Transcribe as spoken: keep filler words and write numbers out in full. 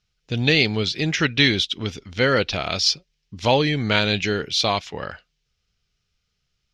The name was introduced with Veritas Volume Manager software.